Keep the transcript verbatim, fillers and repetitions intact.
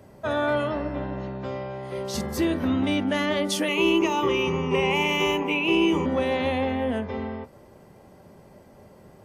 She took the midnight train going anywhere.